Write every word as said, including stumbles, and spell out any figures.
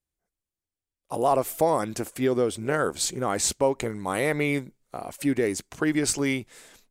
a lot of fun to feel those nerves. You know, I spoke in Miami uh, a few days previously.